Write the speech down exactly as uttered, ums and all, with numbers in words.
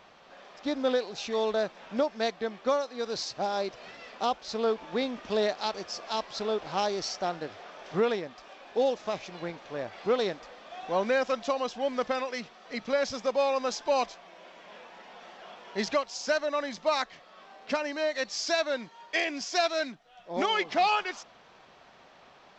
Give him a little shoulder, nutmegged him, got at the other side. Absolute wing play at its absolute highest standard. Brilliant. Old-fashioned wing player. Brilliant. Well, Nathan Thomas won the penalty. He places the ball on the spot. He's got seven on his back. Can he make it seven in seven? Oh. No, he can't. It's